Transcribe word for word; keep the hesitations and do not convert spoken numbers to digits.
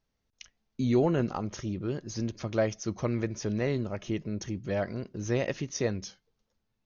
Ionenantriebe sind im Vergleich zu konventionellen Raketentriebwerken sehr effizient.